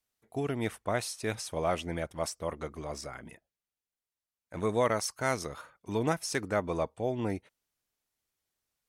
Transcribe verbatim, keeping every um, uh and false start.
курами в пасти с влажными от восторга глазами. В его рассказах луна всегда была полной,